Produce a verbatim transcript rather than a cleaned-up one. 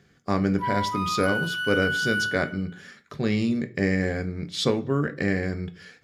um, in the past themselves, but have since gotten clean and sober and